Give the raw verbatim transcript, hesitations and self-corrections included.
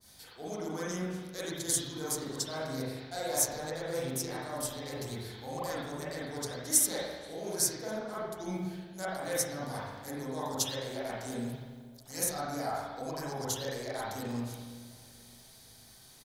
Omudu mani eri Jesu kuda se kuchadi aya sikana ebe hiti account ne edi omu enko ne enko cha dise omu sikana atum na address number eni omu ko chede ya adenu yes abia omu enko ko chede ya adenu